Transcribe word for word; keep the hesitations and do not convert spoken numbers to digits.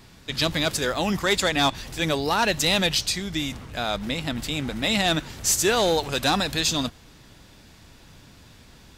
Jumping up to their own crates right now, doing a lot of damage to the uh, Mayhem team, but Mayhem still with a dominant position on the